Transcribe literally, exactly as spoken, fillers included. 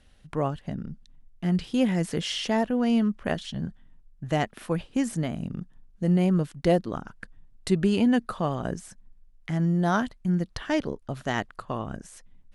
brought him, and he has a shadowy impression that for his name, the name of Dedlock, to be in a cause, and not in the title of that cause,